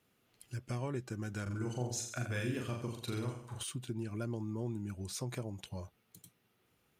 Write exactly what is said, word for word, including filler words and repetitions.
La parole est à Madame Laurence Abeille, rapporteure, pour soutenir l'amendement numéro cent quarante-trois.